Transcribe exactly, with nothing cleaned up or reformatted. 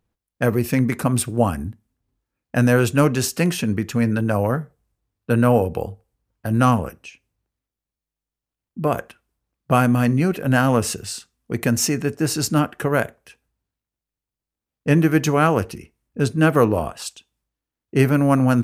Everything becomes one, and there is no distinction between the knower, the knowable, and knowledge. But by minute analysis, we can see that this is not correct. Individuality is never lost, even when one